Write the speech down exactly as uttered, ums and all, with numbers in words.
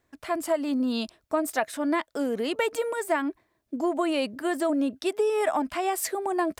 थानसालिनि कनस्ट्राक्शना ओरैबायदि मोजां, गुबैयै गोजौनि गिदिर अन्थाइआ सोमोनांथाव!